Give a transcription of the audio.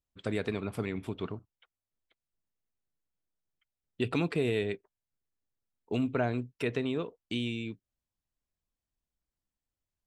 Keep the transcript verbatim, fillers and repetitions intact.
gustaría tener una familia en un futuro. Y es como que un plan que he tenido y